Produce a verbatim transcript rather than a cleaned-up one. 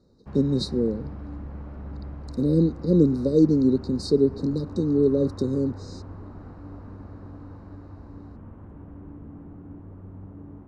in this world. And I'm, I'm inviting you to consider connecting your life to Him